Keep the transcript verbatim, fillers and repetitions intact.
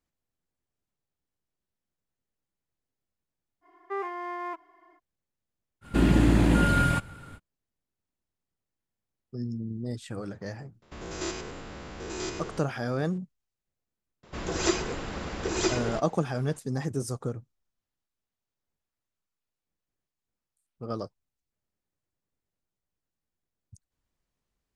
مم، ماشي، هقول لك اي حاجه. اكتر حيوان آه، اقوى الحيوانات في ناحيه الذاكره. غلط.